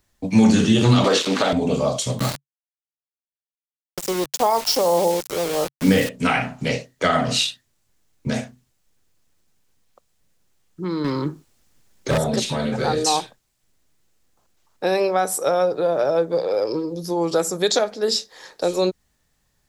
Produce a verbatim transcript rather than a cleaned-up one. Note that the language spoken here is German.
moderieren, aber ich bin kein Moderator. Nein. Also Talkshow oder? Nee, nein, nee, gar nicht. Nee. Hm. Gar nicht meine Welt. Noch? Irgendwas, äh, äh, so, dass du wirtschaftlich dann so ein